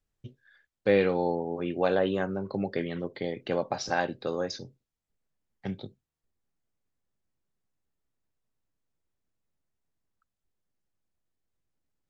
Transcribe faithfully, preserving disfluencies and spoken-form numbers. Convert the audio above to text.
pero igual ahí andan como que viendo qué, qué va a pasar y todo eso. Entonces,